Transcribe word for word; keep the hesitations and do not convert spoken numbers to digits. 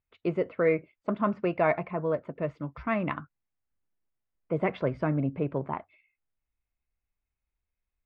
Is it through, sometimes we go, okay, well, it's a personal trainer. There's actually so many people that